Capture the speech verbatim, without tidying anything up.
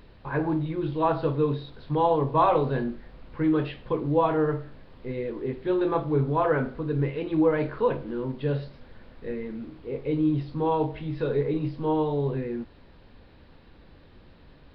I would use lots of those smaller bottles and pretty much put water, uh, fill them up with water and put them anywhere I could. You know, just um, any small piece of any small. Uh,